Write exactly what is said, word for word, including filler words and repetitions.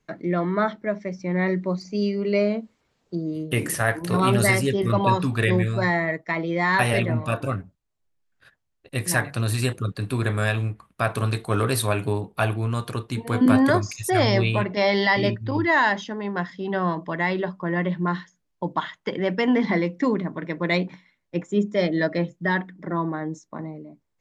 lo más profesional posible y no Exacto. Y no vamos a sé si de decir pronto en como tu gremio super calidad, hay algún pero patrón. claro. Exacto, no sé si de pronto en tu gremio hay algún patrón de colores o algo, algún otro tipo de No patrón que sea sé, muy... porque en la muy- lectura yo me imagino por ahí los colores más o pastel, depende de la lectura, porque por ahí existe lo que es dark romance, ponele.